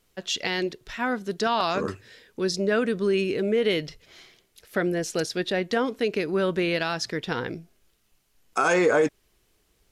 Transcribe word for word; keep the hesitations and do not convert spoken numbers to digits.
and Power of the Dog sure. was notably omitted from this list, which I don't think it will be at Oscar time. I, I